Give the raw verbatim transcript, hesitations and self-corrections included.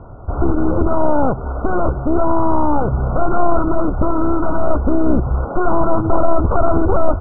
Divino, celestial, enorme y sublime de ti, gran valor para Dios.